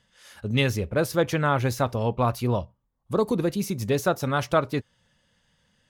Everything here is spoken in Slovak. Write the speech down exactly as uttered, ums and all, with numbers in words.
Dnes je presvedčená, že sa to oplatilo. V roku dvetisícdesať sa na štarte